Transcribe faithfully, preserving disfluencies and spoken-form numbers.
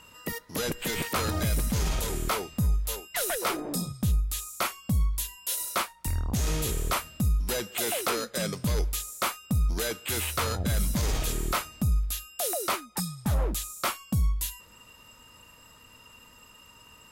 Register and vote, vote, vote. Register and vote. Register and vote.